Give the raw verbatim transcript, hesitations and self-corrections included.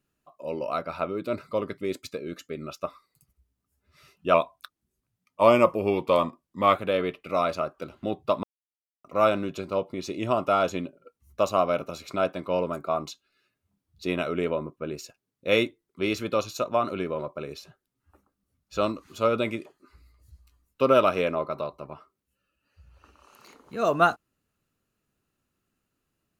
ollut aika hävytön, kolmekymmentäviisi pilkku yksi pinnasta. Ja aina puhutaan McDavid, Draisaitl, mutta Ryan Nugent-Hopkinsin ihan täysin tasavertaisiksi näiden kolmen kanssa siinä ylivoimapelissä. Ei viisivitosessa, vaan ylivoimapelissä. Se on, se on jotenkin todella hienoa katsottavaa. Joo, mä